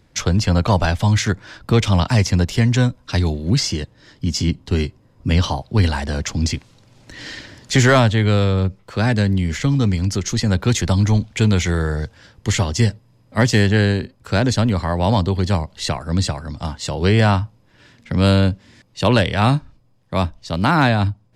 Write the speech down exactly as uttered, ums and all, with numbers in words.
纯情的告白方式，歌唱了爱情的天真，还有无邪，以及对美好未来的憧憬。其实啊，这个可爱的女生的名字出现在歌曲当中，真的是不少见。而且这可爱的小女孩往往都会叫小什么小什么啊，小薇呀，什么小磊呀，是吧？小娜呀，